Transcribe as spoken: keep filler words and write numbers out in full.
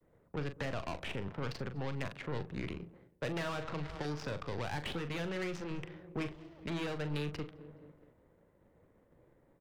was a better option for a sort of more natural beauty. But now I've come full circle, where actually the only reason we feel the need to